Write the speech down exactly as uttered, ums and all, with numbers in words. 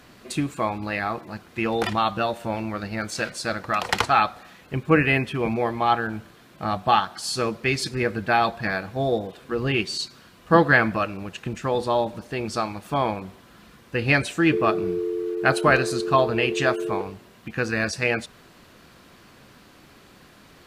two phone layout, like the old Ma Bell phone where the handset set across the top, and put it into a more modern uh, box. So basically you have the dial pad, hold, release, program button, which controls all of the things on the phone, the hands-free button. That's why this is called an H F phone, because it has hands